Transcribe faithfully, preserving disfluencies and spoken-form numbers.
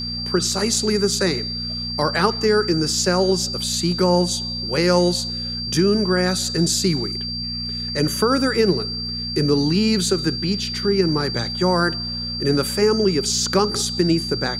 precisely the same, are out there in the cells of seagulls, whales, dune grass, and seaweed. And further inland, in the leaves of the beech tree in my backyard, and in the family of skunks beneath the back